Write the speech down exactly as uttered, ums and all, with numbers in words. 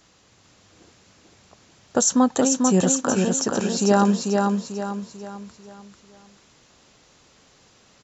посмотрите и расскажите друзьям.